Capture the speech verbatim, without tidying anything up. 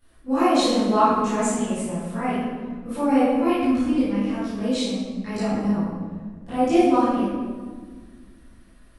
Why I should have locked the dressing case of the fright before I had quite completed my calculation, I don't know, but I did lock it.